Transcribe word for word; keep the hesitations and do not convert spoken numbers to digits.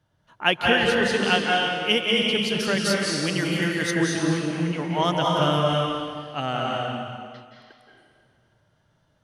I curious question, uh, any, any tips and tricks when you're hearing your scores, when, when you're on the phone, uh,